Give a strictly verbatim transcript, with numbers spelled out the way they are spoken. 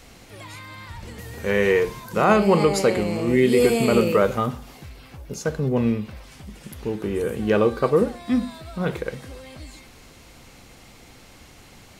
Hey, that hey. one looks like a really Yay. good melon bread, huh? The second one will be a yellow cover. Mm. Okay.